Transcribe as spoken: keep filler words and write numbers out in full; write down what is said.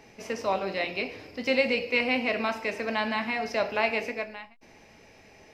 इससे सॉल्व हो जाएंगे। तो चलिए देखते हैं हेयर मास्क कैसे बनाना है, उसे अप्लाई कैसे करना है।